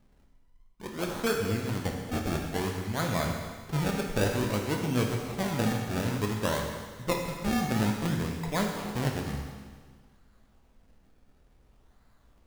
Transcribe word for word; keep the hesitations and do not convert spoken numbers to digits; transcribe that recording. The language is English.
It was certainly one of the happiest days of my life to have the pleasure of looking over Coleman's land little dog, but to find them in England quite extravagant.